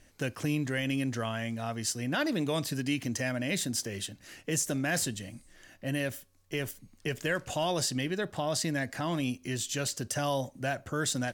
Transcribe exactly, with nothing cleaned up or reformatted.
the clean draining and drying, obviously, not even going through the decontamination station. It's the messaging. And if if if their policy, maybe their policy in that county is just to tell that person, that